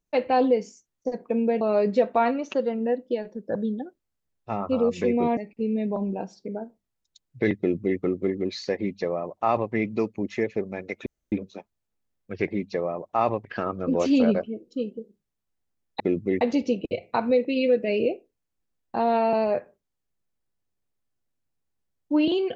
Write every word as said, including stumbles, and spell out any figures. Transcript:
पैतालीस सितंबर जापान ने सरेंडर किया था तभी ना, हाँ हाँ हिरोशिमा बिल्कुल। और नागासाकी में बॉम्ब ब्लास्ट के बाद। बिल्कुल बिल्कुल बिल्कुल सही जवाब। आप अब एक दो पूछिए फिर मैं निकलूंगा। मुझे ठीक जवाब आप अब, काम है बहुत सारा। ठीक है ठीक है। बिल्कुल बिल्कुल। अच्छा ठीक है, आप मेरे को ये बताइए, क्वीन